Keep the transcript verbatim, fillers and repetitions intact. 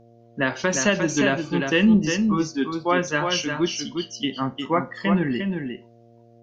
La façade, la façade de la fontaine, de la fontaine dispose de trois arches gothiques et un toit crénelé.